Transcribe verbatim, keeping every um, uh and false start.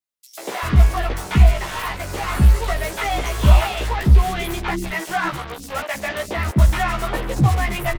Drama,